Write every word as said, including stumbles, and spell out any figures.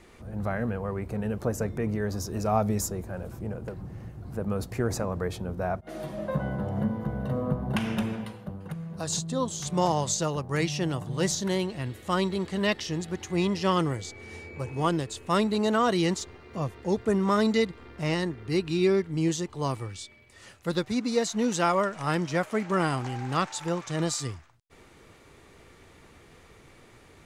environment where we can, in a place like Big Ears is, is obviously kind of, you know, the, the most pure celebration of that. A still small celebration of listening and finding connections between genres, but one that's finding an audience of open-minded and big-eared music lovers. For the P B S NewsHour, I'm Jeffrey Brown in Knoxville, Tennessee.